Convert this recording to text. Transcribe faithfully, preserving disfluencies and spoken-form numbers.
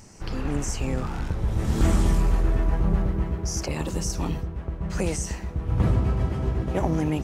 Demons, you stay out of this one. Please. You only make